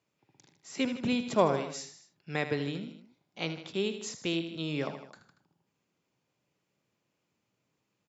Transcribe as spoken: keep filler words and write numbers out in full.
Simply Toys, Maybelline, and Kate Spade New York.